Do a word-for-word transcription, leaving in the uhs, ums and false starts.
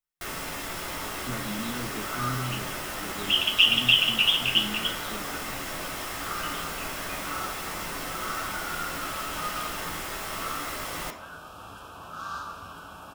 Las maneras de cada de las personas son afinadas por la vida.